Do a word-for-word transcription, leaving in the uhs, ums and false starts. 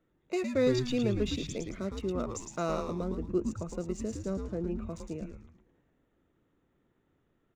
At first, gym memberships and car tune-ups are among the goods or services now turning costlier.